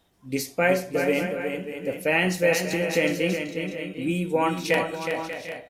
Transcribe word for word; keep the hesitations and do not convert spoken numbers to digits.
Despite the win, the fans were still chanting, "We want Shaq".